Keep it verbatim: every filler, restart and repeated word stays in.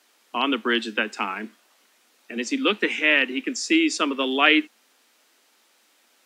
on the bridge at that time. And as he looked ahead, he could see some of the light